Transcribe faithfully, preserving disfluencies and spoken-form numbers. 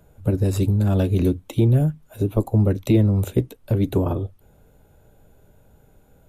per designar la guillotina es va convertir en un fet habitual.